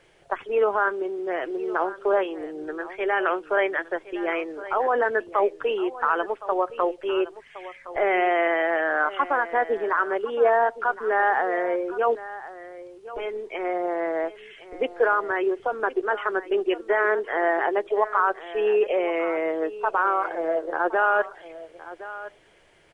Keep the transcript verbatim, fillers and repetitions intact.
تحليلها من من عنصرين من خلال عنصرين أساسيين. أولا التوقيت، على مستوى التوقيت حصلت هذه العملية قبل يوم من ذكرى ما يسمى بملحمة بن جردان التي وقعت في سبعة آذار